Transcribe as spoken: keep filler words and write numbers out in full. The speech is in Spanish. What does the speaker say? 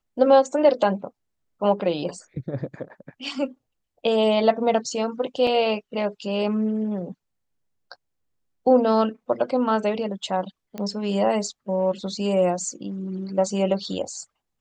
No me va a extender tanto como creías. Eh, la primera opción porque creo que mm, uno por lo que más debería luchar en su vida es por sus ideas y las ideologías.